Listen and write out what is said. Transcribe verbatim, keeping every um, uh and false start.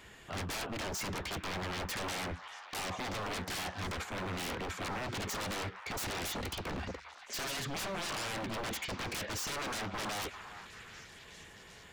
Uh, but we don't see the people in the winter lane. Uh, hold on with that number forty-eight or forty-nine, but it's another consideration to keep in mind. So there's one more line in which people get the same amount of light